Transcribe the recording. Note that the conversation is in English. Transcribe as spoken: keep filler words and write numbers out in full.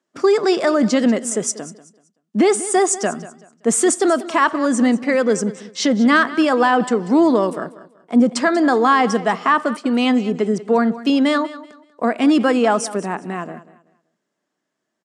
Completely illegitimate system. This system, the system of capitalism and imperialism, should not be allowed to rule over and determine the lives of the half of humanity that is born female, or anybody else for that matter.